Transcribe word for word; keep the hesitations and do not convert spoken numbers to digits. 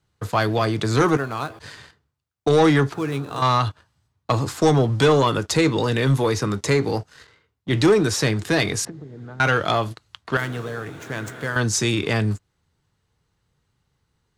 verify why you deserve it or not, or you're putting uh, a formal bill on the table, an invoice on the table, you're doing the same thing. It's simply a matter of granularity, transparency, and